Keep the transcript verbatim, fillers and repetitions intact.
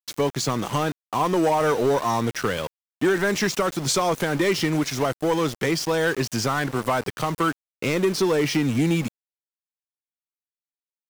Focus on the hunt, on the water, or on the trail. Your adventure starts with a solid foundation, which is why Forlo's base layer is designed to provide the comfort and insulation you need